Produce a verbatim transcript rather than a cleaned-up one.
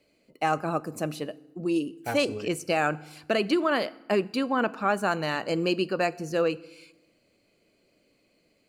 alcohol consumption we Absolutely. think is down. But I do want to I do want to pause on that and maybe go back to Zoe.